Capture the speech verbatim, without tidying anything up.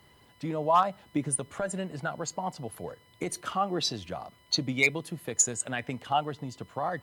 Do you know why? Because the president is not responsible for it. It's Congress's job to be able to fix this, and I think Congress needs to prioritize